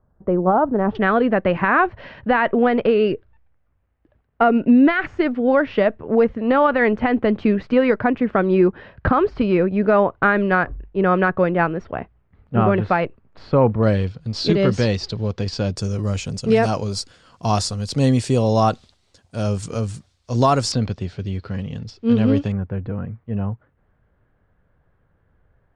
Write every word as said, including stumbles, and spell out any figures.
they love, the nationality that they have, that when a a massive warship with no other intent than to steal your country from you comes to you, you go, I'm not, you know, I'm not going down this way. I'm no, going to fight. So brave and super based of what they said to the Russians. I mean, yep. that was awesome. It's made me feel a lot of, of a lot of sympathy for the Ukrainians mm-hmm. and everything that they're doing, you know.